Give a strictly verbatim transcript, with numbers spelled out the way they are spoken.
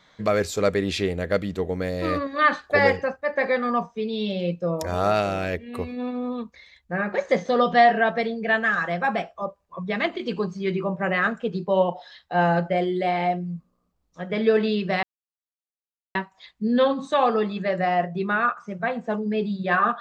Va verso la pericena, capito come... Mm, aspetta, come... aspetta che non ho finito. Ah, ecco. Mm, ma questo è solo per, per ingranare. Vabbè, ov- ovviamente ti consiglio di comprare anche tipo eh, delle, delle olive, non solo olive verdi, ma se vai in salumeria